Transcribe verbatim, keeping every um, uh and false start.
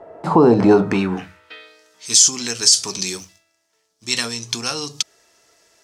Hijo del Dios vivo. Jesús le respondió: Bienaventurado tú